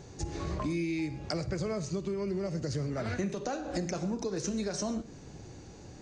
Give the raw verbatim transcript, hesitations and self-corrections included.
Y a las personas no tuvimos ninguna afectación grave. En total, en Tlajomulco de Zúñiga son